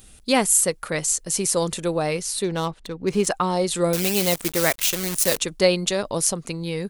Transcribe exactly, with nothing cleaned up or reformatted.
"Yes," said Chris, as he sauntered away soon after, with his eyes roaming in every direction in search of danger or something new.